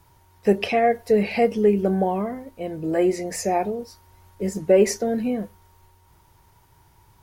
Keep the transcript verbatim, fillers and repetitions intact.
The character Hedley Lamarr in "Blazing Saddles" is based on him.